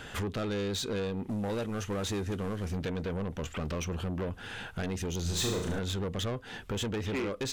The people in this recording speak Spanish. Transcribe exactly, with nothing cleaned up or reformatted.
frutales eh, modernos, por así decirlo, ¿no? Recientemente, bueno, pues plantados, por ejemplo, a inicios de este siglo, finales del siglo pasado, pero siempre dicen, sí. pero es